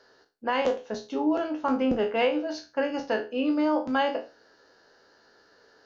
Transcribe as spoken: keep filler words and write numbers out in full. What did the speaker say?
Nei it ferstjoeren fan dyn gegevens kriegst in e-mail mei de